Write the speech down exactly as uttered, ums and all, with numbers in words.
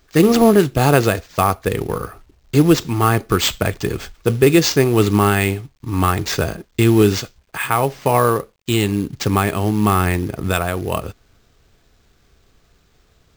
things weren't as bad as I thought they were. It was my perspective. The biggest thing was my mindset. It was how far into my own mind that I was.